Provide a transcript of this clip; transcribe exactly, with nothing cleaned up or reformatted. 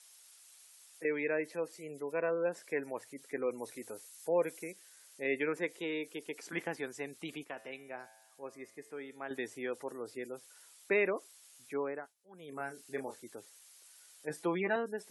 te hubiera dicho sin lugar a dudas que, el mosquito, que los mosquitos, porque eh, yo no sé qué, qué, qué explicación científica tenga, o si es que estoy maldecido por los cielos, pero yo era un imán de mosquitos. Estuviera donde